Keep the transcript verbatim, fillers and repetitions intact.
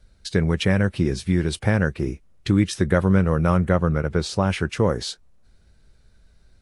in which anarchy is viewed as panarchy, to each the government or non-government of his slash her choice.